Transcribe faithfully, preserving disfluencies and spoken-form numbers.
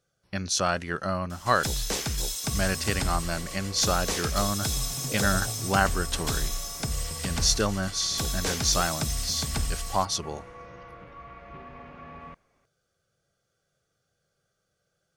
inside your own heart, meditating on them inside your own inner laboratory, in stillness and in silence, if possible.